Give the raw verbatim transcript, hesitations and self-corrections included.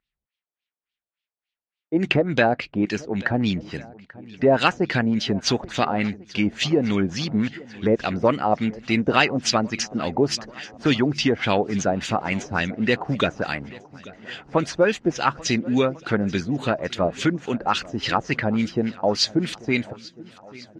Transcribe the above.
In Kemberg geht es um Kaninchen. Der Rassekaninchen-Zuchtverein G vier null sieben lädt am Sonnabend, den dreiundzwanzigsten August, zur Jungtierschau in sein Vereinsheim in der Kuhgasse ein. Von zwölf bis achtzehn Uhr können Besucher etwa fünfundachtzig Rassekaninchen aus fünfzehn